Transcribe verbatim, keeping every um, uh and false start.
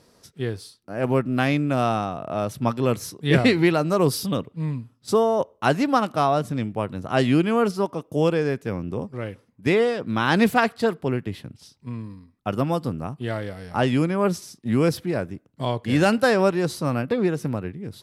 yes about nine smugglers వీళ్ళందరూ వస్తున్నారు. So అది మనకు కావాల్సిన ఇంపార్టెన్స్. ఆ యూనివర్స్ ఒక కోర్ ఏదైతే ఉందో దే మ్యానుఫ్యాక్చర్ పొలిటీషియన్స్. అర్థమవుతుందా? ఆ యూనివర్స్ యూఎస్పీ అది. ఇదంతా ఎవరు చేస్తున్నారంటే వీరసింహారెడ్డి చేస్తున్నారు.